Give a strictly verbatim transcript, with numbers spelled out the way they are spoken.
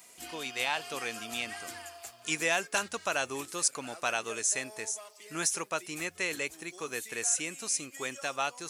y de alto rendimiento. Ideal tanto para adultos como para adolescentes, nuestro patinete eléctrico de trescientos cincuenta vatios